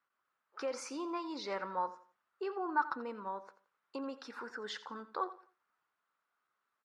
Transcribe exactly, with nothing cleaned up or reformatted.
Kker syin ay ijiṛmeḍ, iwumi aqmimeḍ, imi k-ifut uckunṭuḍ?